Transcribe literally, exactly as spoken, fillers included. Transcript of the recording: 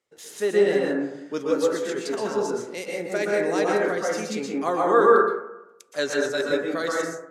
fit in with what Scripture tells us. In fact, in light of Christ's teaching, our work, as, as I think Christ